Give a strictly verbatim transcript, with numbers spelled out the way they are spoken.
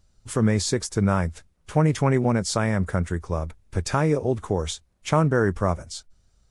From May sixth to ninth, twenty twenty-one at Siam Country Club, Pattaya Old Course, Chonburi Province.